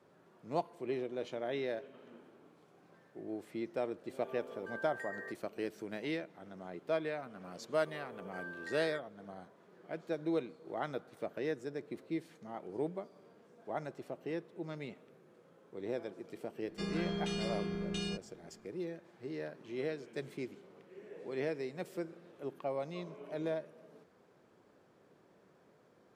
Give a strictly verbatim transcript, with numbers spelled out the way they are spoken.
نوقفوا لا شرعية وفي إطار اتفاقيات ما تعرفوا عن اتفاقيات ثنائية، عندنا مع إيطاليا، عندنا مع إسبانيا، عندنا مع الجزائر، عندنا مع عدة دول، وعندنا اتفاقيات زادة كيف كيف مع أوروبا، وعندنا اتفاقيات أممية. ولهذا الاتفاقيات هذه احنا المؤسسة العسكرية هي جهاز تنفيذي، ولهذا ينفذ القوانين